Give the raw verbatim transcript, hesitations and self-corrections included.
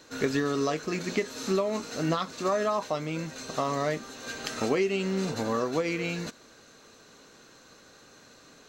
because you're likely to get flown, knocked right off. I mean, alright. We're waiting, we're waiting.